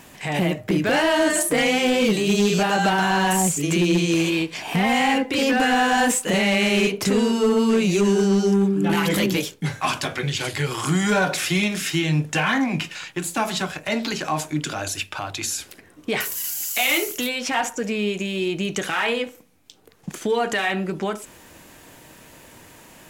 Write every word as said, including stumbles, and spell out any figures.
Happy Birthday, lieber Basti. Happy Birthday to you. Nachträglich. Ach, da bin ich ja gerührt. Vielen, vielen Dank. Jetzt darf ich auch endlich auf Ü dreißig Partys. Ja, endlich hast du die, die, die drei vor deinem Geburtstag